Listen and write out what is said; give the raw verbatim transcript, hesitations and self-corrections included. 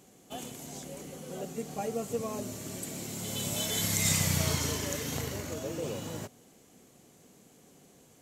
pipe আছে বল